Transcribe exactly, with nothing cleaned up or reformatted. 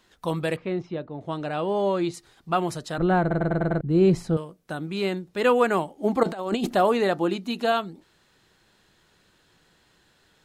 Convergencia con Juan Grabois, vamos a charlar de eso también. Pero bueno, un protagonista hoy de la política